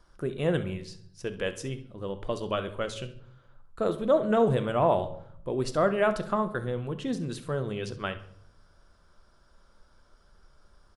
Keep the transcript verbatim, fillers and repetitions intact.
"Enemies," said Betsy, a little puzzled by the question. "Because we don't know him at all, but we started out to conquer him, which isn't as friendly as it might."